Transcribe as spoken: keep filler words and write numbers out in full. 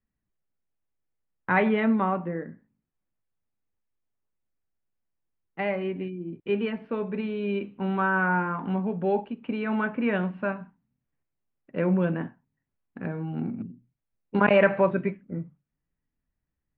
I Am Mother. É, ele, ele é sobre uma, uma robô que cria uma criança é, humana. É um- uma era pós